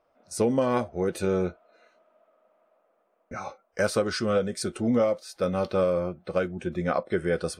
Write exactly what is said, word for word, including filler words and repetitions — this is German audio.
Sommer. Heute, ja, erst habe ich schon mal nichts zu tun gehabt. Dann hat er drei gute Dinge abgewehrt. Das